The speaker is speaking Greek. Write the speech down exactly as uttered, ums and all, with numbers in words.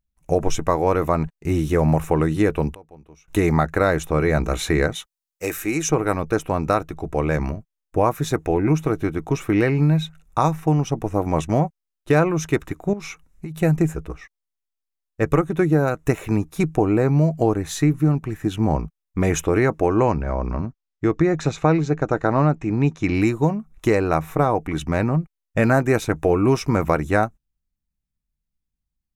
όπως υπαγόρευαν η γεωμορφολογία των τόπων τους και η μακρά ιστορία Ανταρσίας, ευφυείς οργανωτές του Αντάρτικου πολέμου, που άφησε πολλούς στρατιωτικούς φιλέλληνες άφωνους από θαυμασμό και άλλους σκεπτικούς ή και αντίθετος. Επρόκειτο για τεχνική πολέμου ορεσίβιων πληθυσμών, με ιστορία πολλών αιώνων, η οποία εξασφάλιζε κατά κανόνα τη νίκη λίγων και ελαφρά οπλισμένων ενάντια σε πολλούς με βαριά